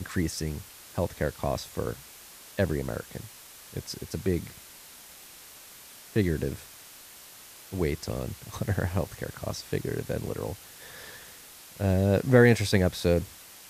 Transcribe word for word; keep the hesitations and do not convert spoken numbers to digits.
increasing healthcare costs for every American. It's it's a big figurative weight on, on our healthcare costs, figurative and literal. Uh, very interesting episode.